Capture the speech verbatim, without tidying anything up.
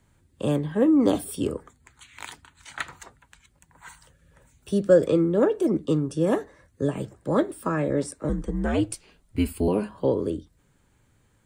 and her nephew. People in northern India light bonfires on the night before Holi.